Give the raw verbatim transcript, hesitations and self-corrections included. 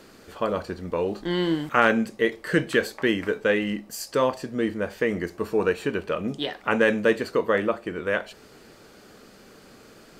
highlighted in bold, mm. and it could just be that they started moving their fingers before they should have done, yeah. and then they just got very lucky that they actually